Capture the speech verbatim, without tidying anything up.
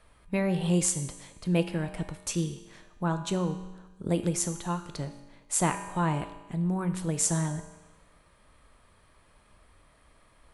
Mary hastened to make her a cup of tea, while Job, lately so talkative, sat quiet and mournfully silent.